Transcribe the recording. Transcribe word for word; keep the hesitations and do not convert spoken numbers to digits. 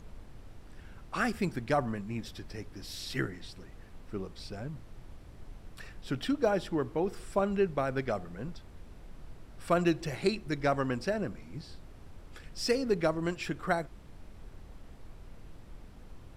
I think the government needs to take this seriously, Phillips said. So two guys who are both funded by the government, funded to hate the government's enemies, say the government should crack